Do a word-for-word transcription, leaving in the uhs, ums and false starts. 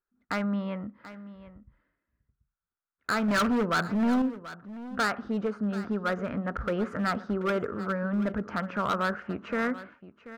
I mean, I mean, I know he loved me, but he just knew he wasn't in the place and that he would ruin the potential of our future